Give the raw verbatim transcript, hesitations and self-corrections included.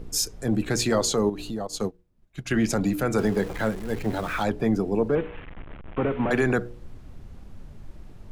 and because he also he also contributes on defense, I think that kind of that can kind of hide things a little bit, but it might end up